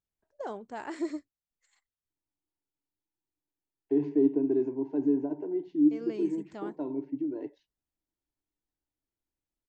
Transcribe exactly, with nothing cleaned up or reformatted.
Não, tá? Perfeito, Andresa. Eu vou fazer exatamente isso e depois Beleza, eu vou te então. contar o meu feedback.